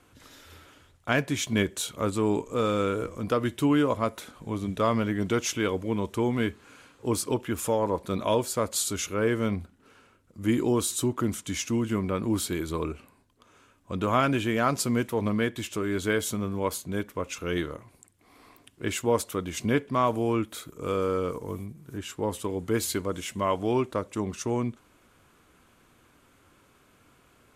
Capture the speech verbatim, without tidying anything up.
Eigentlich nicht. Also, äh, und Abitur hat unseren damaligen Deutschlehrer Bruno Thome uns aufgefordert, einen Aufsatz zu schreiben, wie uns zukünftig Studium dann aussehen soll. Und da habe ich den ganzen Mittwoch noch mit da gesessen und wusste nicht, was schreiben. Ich wusste, was ich nicht machen wollte, äh, und ich wusste auch ein bisschen, was ich machen wollte, das Jung schon.